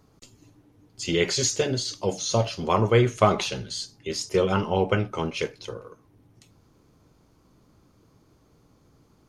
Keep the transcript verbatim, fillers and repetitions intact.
The existence of such one-wave functions is still an open conjecture.